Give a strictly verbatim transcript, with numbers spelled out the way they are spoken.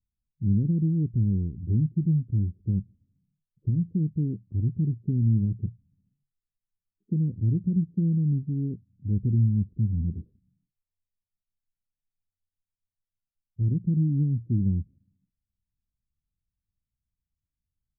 ミネラルウォーターを電気分解して酸性とアルカリ性に分け、そのアルカリ性の水をボトリングしたものです。アルカリイオン水は